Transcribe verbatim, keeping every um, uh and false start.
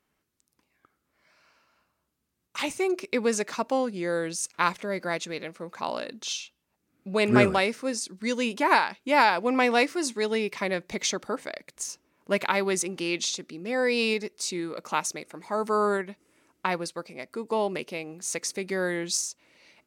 I think it was a couple years after I graduated from college when really? my life was really, yeah, yeah, when my life was really kind of picture perfect. Like I was engaged to be married to a classmate from Harvard. I was working at Google, making six figures.